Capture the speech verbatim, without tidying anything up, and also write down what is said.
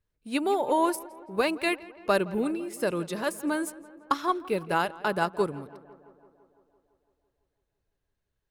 یِمَو اوس وینکٹ پربھوٕنۍ سروجاہَس منٛز اَہَم کِردار ادا کوٚرمُت۔